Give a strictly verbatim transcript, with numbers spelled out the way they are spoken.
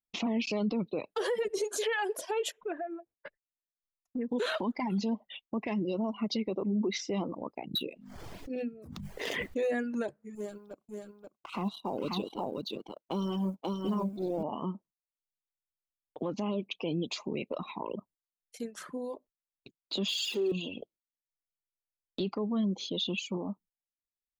翻身，对不对？你竟然猜出来了！我我感觉我感觉到他这个的路线了，我感觉，嗯，有点冷，有点冷，有点冷。还好，我觉得，我觉得，嗯嗯，那我我再给你出一个好了，请出。就是一个问题是说，